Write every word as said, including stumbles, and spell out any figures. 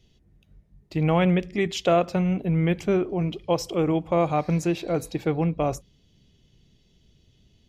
Die neuen Mitgliedstaaten in Mittel- und Osteuropa haben sich als die verwundbarsten